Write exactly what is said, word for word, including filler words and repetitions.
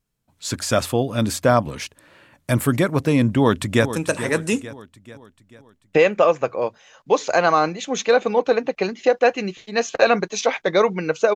successful and established, and forget what they endured to get انت الحاجات دي فهمت قصدك. اه بص، انا ما عنديش مشكله في النقطه اللي انت اتكلمت فيها بتاعت ان في ناس فعلا بتشرح تجارب من نفسها